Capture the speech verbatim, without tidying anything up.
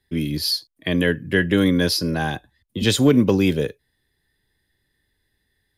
and they're they're doing this and that. You just wouldn't believe it.